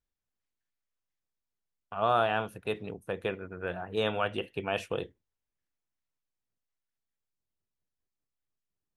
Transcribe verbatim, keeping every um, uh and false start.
اه يا عم فاكرني وفاكر ايام، وقعد يحكي معايا شويه.